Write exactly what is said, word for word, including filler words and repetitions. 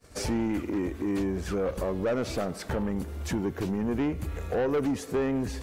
See is a, a renaissance coming to the community. All of these things